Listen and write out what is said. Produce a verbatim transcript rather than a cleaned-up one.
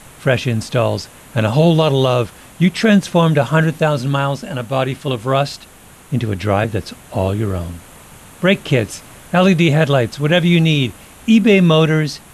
fresh installs, and a whole lot of love, you transformed one hundred thousand miles and a body full of rust into a drive that's all your own. Brake kits, L E D headlights, whatever you need, eBay Motors